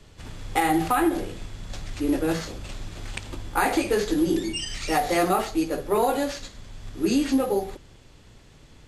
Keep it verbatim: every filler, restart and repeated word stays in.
And finally, universal. I take this to mean that there must be the broadest, reasonable